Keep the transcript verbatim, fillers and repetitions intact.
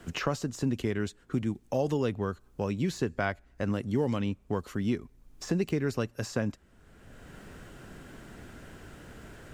Trusted syndicators who do all the legwork while you sit back and let your money work for you. Syndicators like Ascent